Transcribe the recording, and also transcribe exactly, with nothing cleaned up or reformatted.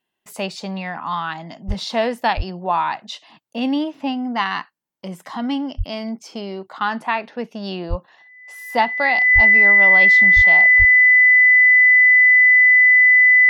station you're on, the shows that you watch, anything that is coming into contact with you separate of your relationship